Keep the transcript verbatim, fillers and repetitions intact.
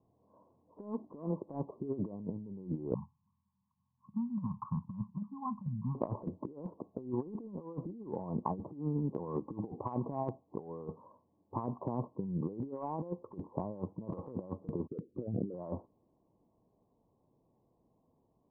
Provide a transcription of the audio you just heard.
So, join us back here again in the new year. Speaking of Christmas, if you want to give us a gift, a rating or review on iTunes or Google Podcasts or Podcast and Radio Addict, which I have never heard of, but is apparently a